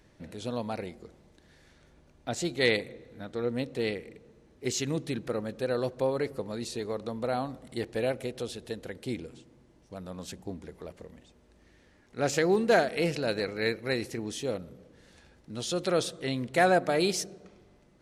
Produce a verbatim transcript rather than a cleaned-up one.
que son los más ricos. Así que, naturalmente, es inútil prometer a los pobres, como dice Gordon Brown, y esperar que estos estén tranquilos cuando no se cumple con las promesas. La segunda es la de redistribución. Nosotros en cada país